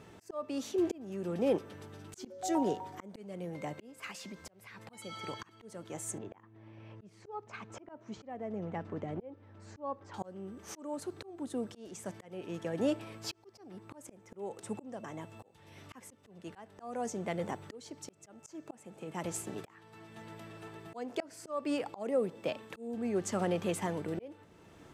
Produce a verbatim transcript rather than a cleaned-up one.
수업이 힘든 이유로는 집중이 안 된다는 응답이 사십이 점 사 퍼센트로 압도적이었습니다. 이 수업 자체가 부실하다는 응답보다는 수업 전후로 소통 부족이 있었다는 의견이 십구 점 이 퍼센트로 조금 더 많았고 학습 동기가 떨어진다는 답도 십칠 점 칠 퍼센트에 달했습니다. 원격 수업이 어려울 때 도움을 요청하는 대상으로는